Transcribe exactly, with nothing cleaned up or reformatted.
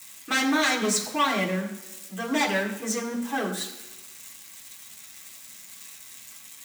My mind is quieter. The letter is in the post.